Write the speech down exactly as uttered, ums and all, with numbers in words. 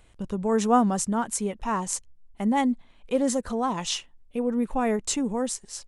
but the bourgeois must not see it pass, and then it is a calash. It would require two horses.